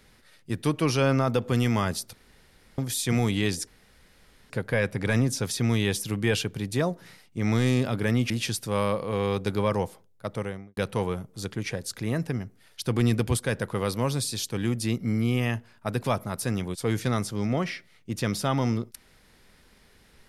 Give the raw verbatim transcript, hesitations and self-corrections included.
И тут уже надо понимать, всему есть какая-то граница, всему есть рубеж и предел, и мы ограничим количество договоров, которые мы готовы заключать с клиентами, чтобы не допускать такой возможности, что люди неадекватно оценивают свою финансовую мощь и тем самым